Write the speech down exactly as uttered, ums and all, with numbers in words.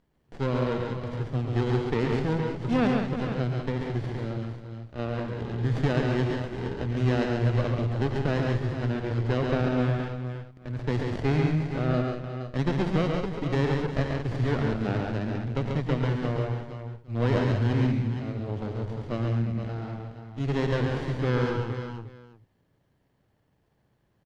Well, from your face, yeah, from face is, uh, dus ja, en Mia hebben ook een groepstijd, dus we gaan naar de hotelkamer en de face te zien. En ik heb dus wel het idee dat we echt plezier aan het maken zijn. En dat vind ik dan meestal mooi aan hun, dat gewoon iedereen daar super